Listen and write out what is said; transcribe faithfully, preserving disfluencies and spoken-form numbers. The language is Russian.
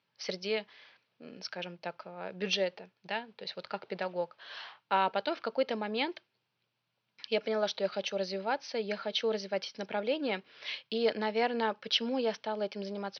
среди, скажем так, бюджета, да, то есть вот как педагог. А потом в какой-то момент я поняла, что я хочу развиваться, я хочу развивать эти направления. И, наверное, почему я стала этим заниматься